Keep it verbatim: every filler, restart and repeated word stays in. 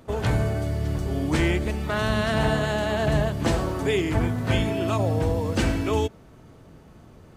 Awaken my baby, be Lord.